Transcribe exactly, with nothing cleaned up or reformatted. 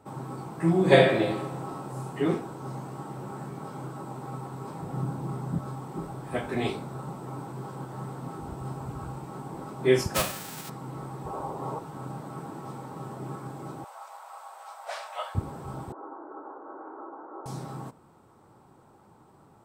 two happening, two happening इसका